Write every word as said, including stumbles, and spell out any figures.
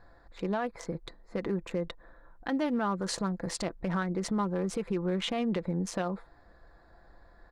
"She likes it," said Uhtred, and then rather slunk a step behind his mother as if he were ashamed of himself.